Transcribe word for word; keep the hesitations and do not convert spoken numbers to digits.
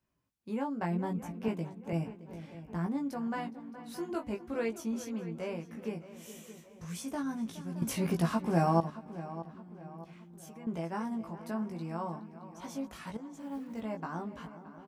이런 말만 듣게 될 때 나는 정말 순도 백 퍼센트의 진심인데 그게 무시당하는 기분이 들기도 하고요. 지금 내가 하는 걱정들이요. 사실 다른 사람들의 마음